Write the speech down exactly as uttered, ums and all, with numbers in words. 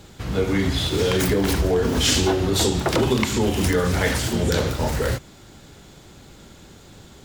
that we uh, go for every school. This will, Woodland Schools will be our ninth school to have a contract.